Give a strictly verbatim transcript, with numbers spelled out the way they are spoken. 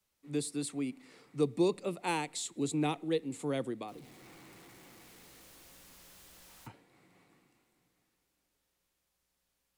this this week. The book of Acts was not written for everybody.